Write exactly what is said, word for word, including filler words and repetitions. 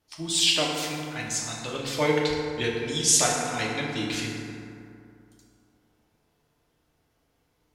Fußstapfen eines anderen folgt, wird nie seinen eigenen Weg finden.